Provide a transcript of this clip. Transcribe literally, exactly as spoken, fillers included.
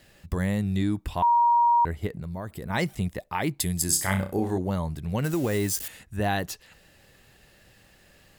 brand new podcasts that are hitting the market. And I think that iTunes is kind of overwhelmed. And one of the ways that